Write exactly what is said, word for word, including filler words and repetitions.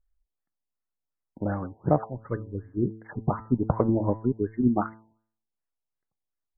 Ben oui, Saint-François-Lisieux fait partie des premières rues de Ville-Marie.